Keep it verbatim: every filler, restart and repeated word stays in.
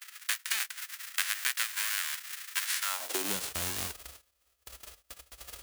I had better go now. Sorry.